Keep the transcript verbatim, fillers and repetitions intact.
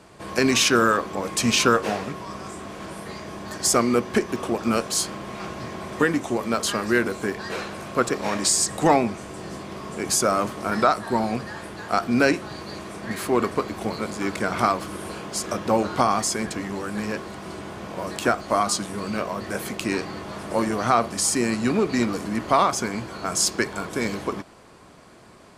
any shirt or t-shirt on. So I'm gonna pick the quart nuts, bring the quart nuts from where they pick, put it on this ground itself, and that ground at night, before they put the quart nuts, you can have a dog passing to urinate, or a cat passes urinate or defecate, or you have the same human being like passing and spit and thing.